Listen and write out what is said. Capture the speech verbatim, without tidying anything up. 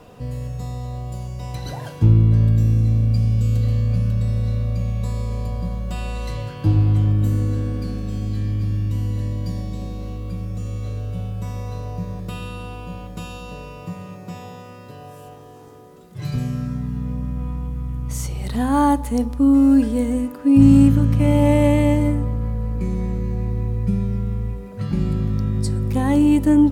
Serate buie equivoche, giocai